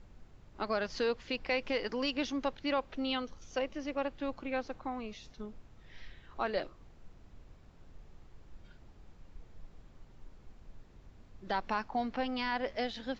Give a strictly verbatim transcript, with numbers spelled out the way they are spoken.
Agora sou eu que fiquei... Que... Ligas-me para pedir opinião de receitas e agora estou eu curiosa com isto. Olha... Dá para acompanhar as